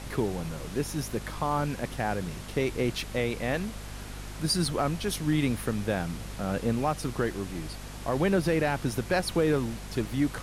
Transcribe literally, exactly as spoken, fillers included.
cool one though. This is the Khan Academy, K H A N. This is, I'm just reading from them uh, in lots of great reviews. Our Windows eight app is the best way to, to view